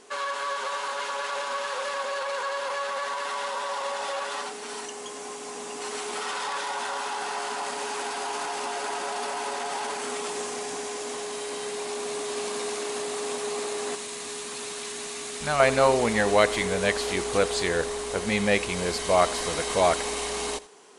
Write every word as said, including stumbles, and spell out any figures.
Now I know when you're watching the next few clips here of me making this box for the clock,